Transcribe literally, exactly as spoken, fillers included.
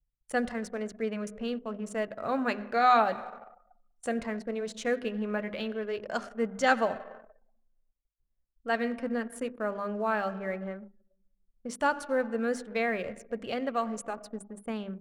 Sometimes when his breathing was painful, he said, "Oh my God." Sometimes when he was choking, he muttered angrily, "Ugh, the devil." Levin could not sleep for a long while, hearing him. His thoughts were of the most various, but the end of all his thoughts was the same.